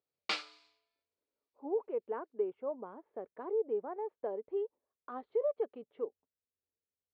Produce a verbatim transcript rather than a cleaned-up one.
હું કેટલાક દેશોમાં સરકારી દેવાના સ્તરથી આશ્ચર્યચકિત છું.